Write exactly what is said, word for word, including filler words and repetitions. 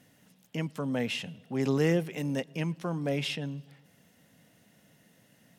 Information. We live in the information